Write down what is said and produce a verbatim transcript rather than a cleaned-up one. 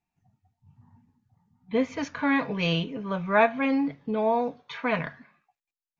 This is currently the Reverend Noel Trenner.